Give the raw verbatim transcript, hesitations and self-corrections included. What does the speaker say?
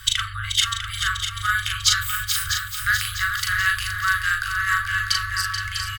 Ekitongole ky'omuliira mu ggwanga ekya Africa bagenda batalaga eggwanga agalala ng'ate mu z'omuliira.